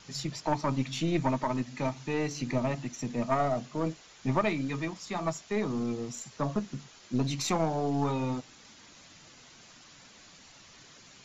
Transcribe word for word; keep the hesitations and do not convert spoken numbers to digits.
substances addictives, on a parlé de café, cigarettes, et cetera, alcool. Mais voilà, il y avait aussi un aspect, euh, c'était en fait l'addiction au... Euh,